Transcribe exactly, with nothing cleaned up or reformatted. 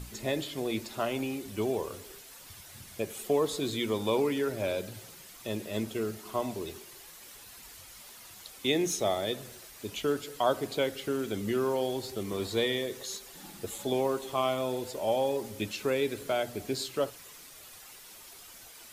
intentionally tiny door that forces you to lower your head and enter humbly. Inside, the church architecture, the murals, the mosaics, the floor tiles all betray the fact that this structure